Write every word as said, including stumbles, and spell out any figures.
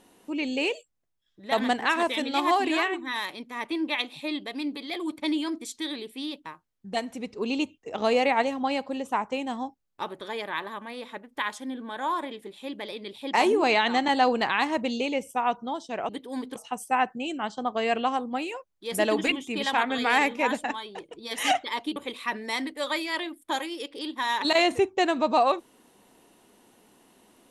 طول الليل؟ لا، طب ما ما انت مش نقعها في هتعمليها النهار يعني. بيومها، انت هتنقع الحلبة من بالليل وتاني يوم تشتغلي فيها. ده انت بتقولي لي غيري عليها ميه كل ساعتين اهو. اه، بتغير عليها مية يا حبيبتي عشان المرار اللي في الحلبة، لان الحلبة ايوه يعني مرة. انا لو نقعها بالليل الساعه اتناشر بتقومي تروح. اصحى الساعه اتنين عشان اغير لها الميه؟ يا ده ستي لو مش بنتي مشكلة، مش ما هعمل معاها تغيري لهاش كده. مية يا ستي، اكيد روحي الحمام تغيري في طريقك إلها. لا يا ست انا ما بقوم